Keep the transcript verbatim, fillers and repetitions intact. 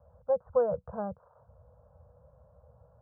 That's where it cuts.